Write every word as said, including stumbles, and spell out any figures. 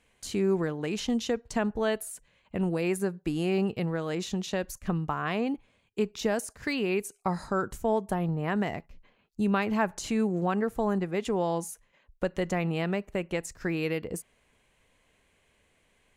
two relationship templates and ways of being in relationships combine, it just creates a hurtful dynamic. You might have two wonderful individuals, but the dynamic that gets created is